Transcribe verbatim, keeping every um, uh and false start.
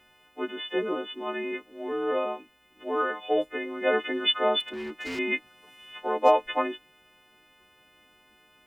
with the stimulus money, we're um, we're hoping, we got our fingers crossed for U P for about twenty.